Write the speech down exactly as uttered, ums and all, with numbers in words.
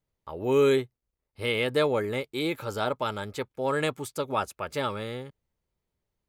आवय, हें येदें व्हडलें एक हजार पानांचें पोरणें पुस्तक वाचपाचें हावें?